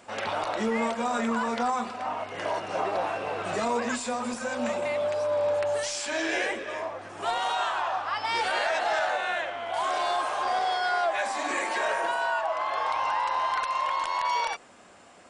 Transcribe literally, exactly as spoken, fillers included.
I uwaga, i uwaga. Białowiśnia, wy ze mną. Trzy, dwa, jeden. Es Enrique.